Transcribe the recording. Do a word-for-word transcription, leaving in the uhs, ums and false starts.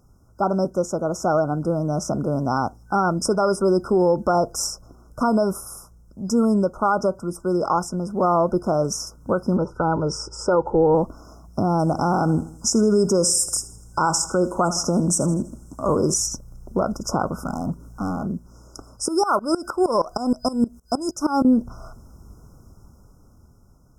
got to make this, I got to sell it, I'm doing this, I'm doing that. Um, so that was really cool, but kind of doing the project was really awesome as well, because working with Fran was so cool. And um, she really just asked great questions, and always loved to chat with Fran. Um, so yeah, really cool. And, and anytime